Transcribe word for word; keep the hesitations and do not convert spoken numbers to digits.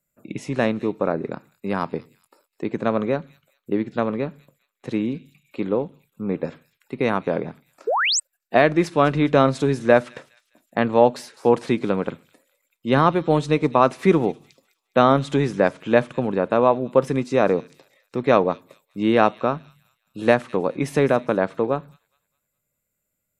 इसी लाइन के ऊपर आ जाएगा यहाँ पे। तो ये कितना बन गया, ये भी कितना बन गया, थ्री किलोमीटर। ठीक है, यहाँ पे आ गया। At this point he turns to his left and walks for three kilometre. यहाँ पे पहुंचने के बाद फिर वो turns to his left, left को मुड़ जाता है। अब आप ऊपर से नीचे आ रहे हो तो क्या होगा, ये आपका लेफ्ट होगा, इस साइड आपका लेफ्ट होगा,